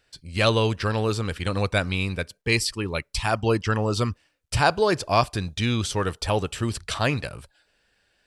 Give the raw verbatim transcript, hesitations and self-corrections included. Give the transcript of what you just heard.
yellow journalism. If you don't know what that means, that's basically like tabloid journalism. Tabloids often do sort of tell the truth, kind of.